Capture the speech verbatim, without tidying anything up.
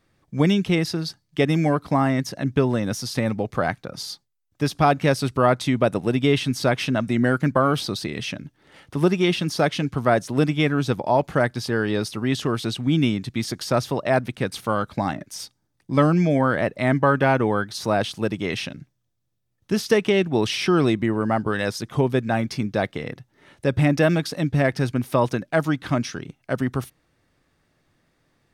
Winning cases, getting more clients, and building a sustainable practice. This podcast is brought to you by the litigation section of the American Bar Association. The litigation section provides litigators of all practice areas the resources we need to be successful advocates for our clients. Learn more at ambar.org slash litigation. This decade will surely be remembered as the covid nineteen decade. The pandemic's impact has been felt in every country, every profession.